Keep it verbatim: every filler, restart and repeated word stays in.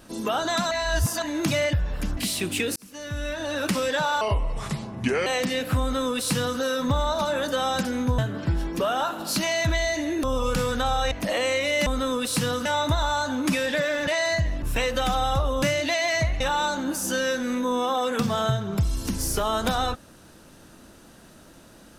Bana yazsın gel şu küsü bırak, gel konuşalım oradan bu bahçemin uğruna, ey konuşalım aman gönüle feda ele yansın bu orman sana.